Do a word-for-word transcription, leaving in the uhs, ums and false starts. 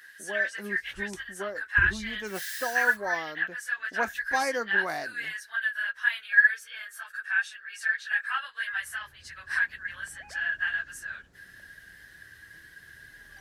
Where, who, who, who, who uses a Star Wand with Spider-Gwen. Who is one of the pioneers in self-compassion research, and I probably myself need to go back and re-listen to that episode.